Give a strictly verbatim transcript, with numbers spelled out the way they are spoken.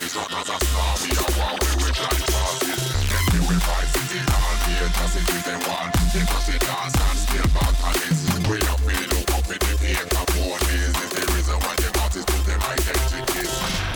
It's not cause a star, we are war, we will giant passes. Everywhere by city, all haters if they want. They must be dance and still back on this. We have to look up with the paper ponies. It's the reason why them artists put them identities.